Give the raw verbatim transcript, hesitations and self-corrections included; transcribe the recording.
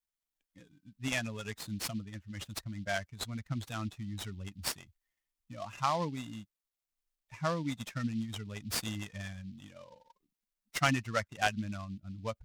the analytics and some of the information that's coming back is when it comes down to user latency. You know, how are we how are we determining user latency and, you know, trying to direct the admin on, on what